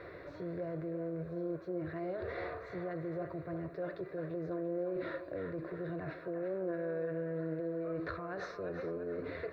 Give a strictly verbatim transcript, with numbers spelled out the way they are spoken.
S'il y a des guides itinéraires, s'il y a des accompagnateurs qui peuvent les emmener euh, découvrir la faune, euh, les traces, des,